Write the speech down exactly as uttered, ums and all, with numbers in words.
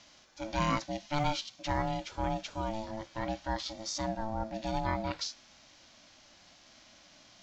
And as we finished Journey twenty twenty on the thirty-first of December, we'll be getting our next